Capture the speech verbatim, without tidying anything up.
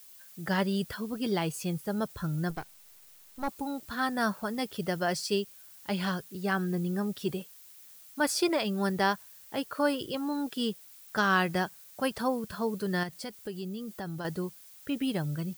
ꯒꯥꯔꯤ ꯊꯧꯕꯒꯤ ꯂꯥꯏꯁꯦꯟꯁ ꯑꯃ ꯐꯪꯅꯕ ꯃꯄꯨꯡ ꯐꯥꯅ ꯍꯣꯠꯅꯈꯤꯗꯕ ꯑꯁꯤ ꯑꯩꯍꯥꯛ ꯌꯥꯝꯅ ꯅꯤꯉꯝꯈꯤꯗꯦ ꯫ ꯃꯁꯤꯅ ꯑꯩꯉꯣꯟꯗ ꯑꯩꯈꯣꯏ ꯏꯃꯨꯡꯒꯤ ꯀꯥꯔꯗ ꯀꯣꯏꯊꯧ ꯊꯧꯗꯨꯅ ꯆꯠꯄꯒꯤ ꯅꯤꯡꯇꯝꯕ ꯑꯗꯨ ꯄꯤꯕꯤꯔꯝꯒꯅꯤ ꯫